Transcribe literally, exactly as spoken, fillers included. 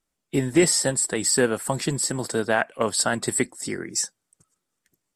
In this sense they serve a function similar to that of scientific theories.